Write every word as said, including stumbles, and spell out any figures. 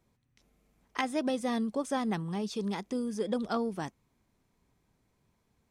Azerbaijan, quốc gia nằm ngay trên ngã tư giữa Đông Âu và